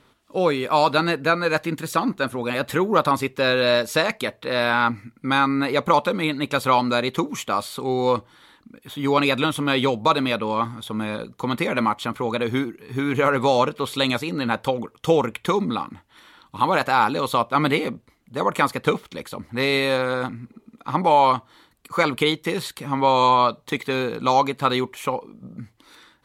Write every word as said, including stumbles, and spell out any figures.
Oj, ja den är, den är rätt intressant den frågan. Jag tror att han sitter eh, säkert. Eh, men jag pratade med Niklas Rahm där i torsdags och Johan Edlund som jag jobbade med då, som jag kommenterade matchen, frågade hur, hur har det varit att slängas in i den här tor- torktumlan. Och han var rätt ärlig och sa att ja, men det, det har varit ganska tufft liksom. Det, han var självkritisk, han var, tyckte laget hade gjort så,